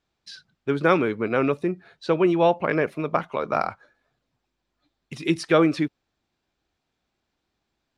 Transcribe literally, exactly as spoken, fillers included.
There was no movement, no nothing. So when you are playing out from the back like that, it's it's going to